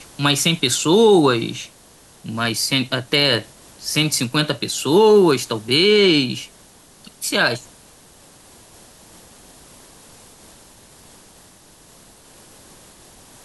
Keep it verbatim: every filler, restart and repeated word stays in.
umas cem pessoas, umas cem, até cento e cinquenta pessoas, talvez. O que você acha?